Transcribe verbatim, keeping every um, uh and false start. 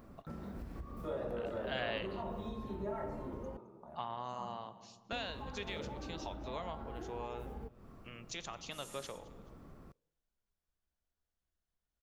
对对对，哎，他们第一季、第二季啊。那你最近有什么听好歌吗？或者说，嗯，经常听的歌手？